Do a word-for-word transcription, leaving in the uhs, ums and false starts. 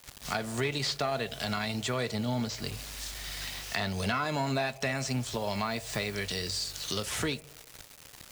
I've really started, and I enjoy it enormously. And when I'm on that dancing floor, my favorite is Le Freak.